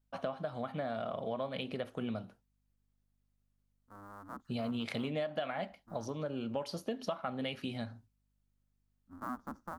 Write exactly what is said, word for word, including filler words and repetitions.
واحدة واحدة، هو احنا ورانا ايه كده في كل مادة؟ يعني خليني ابدأ معاك. اظن الباور سيستم صح، عندنا ايه فيها؟